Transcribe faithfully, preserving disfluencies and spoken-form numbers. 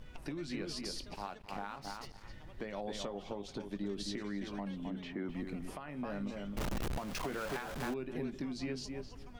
Enthusiasts podcast. They also host a video series on YouTube. You can find them on Twitter at Wood Enthusiasts.